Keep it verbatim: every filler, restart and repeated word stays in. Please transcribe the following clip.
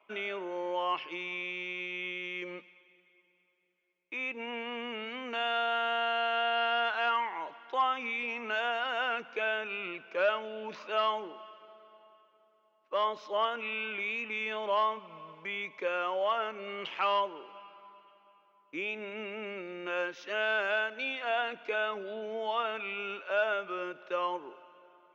الرحيم إنا أعطيناك الكوثر فصل لربك وانحر إن شانئك هو الأبتر.